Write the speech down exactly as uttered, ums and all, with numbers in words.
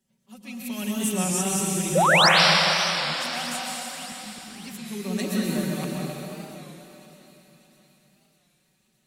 I've been finding this last season pretty good. It's difficult on everyone.